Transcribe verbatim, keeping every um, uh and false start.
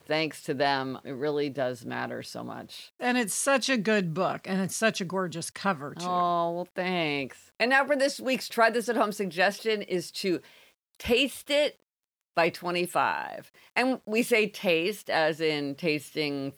thanks to them, it really does matter so much. And it's such a good book, and it's such a gorgeous cover, too. Oh, well, thanks. And now for this week's Try This at Home suggestion is to taste it by twenty-five. And we say taste as in tasting